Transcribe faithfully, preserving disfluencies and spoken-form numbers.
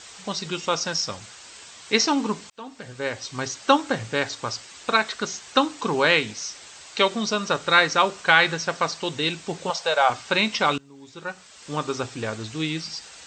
conseguiu sua ascensão. Esse é um grupo tão perverso, mas tão perverso, com as práticas tão cruéis, que alguns anos atrás a Al-Qaeda se afastou dele por considerar a Frente al-Nusra, uma das afiliadas do ISIS,